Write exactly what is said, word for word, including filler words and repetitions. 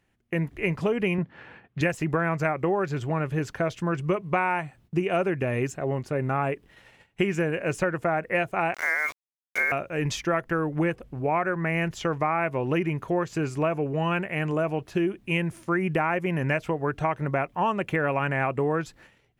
in, including Jesse Brown's Outdoors is one of his customers. But by the other days, I won't say night, he's a, a certified F I uh, instructor with Waterman Survival, leading courses level one and level two in free diving. And that's what we're talking about on the Carolina Outdoors.